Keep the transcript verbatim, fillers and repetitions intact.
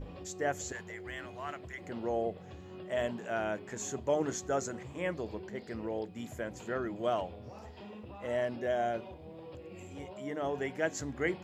Steph said they ran a lot of pick and roll, and because uh, Sabonis doesn't handle the pick and roll defense very well. And, uh, y- you know, they got some great